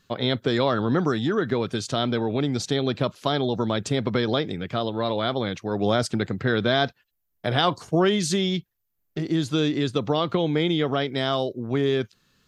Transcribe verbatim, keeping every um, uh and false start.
how amped they are. And remember, a year ago at this time, they were winning the Stanley Cup final over my Tampa Bay Lightning, the Colorado Avalanche, where we'll ask him to compare that. And how crazy is the is the Bronco mania right now with